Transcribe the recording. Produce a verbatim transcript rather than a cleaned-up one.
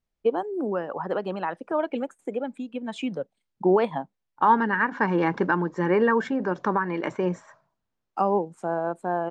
جبن و- وهتبقى جميله على فكره. وراك الميكس جبن فيه جبنه شيدر جواها. اه، ما انا عارفه هي هتبقى موتزاريلا وشيدر طبعا الاساس. اه ف... ف